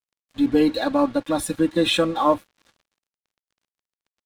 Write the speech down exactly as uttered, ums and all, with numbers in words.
debate about the classification of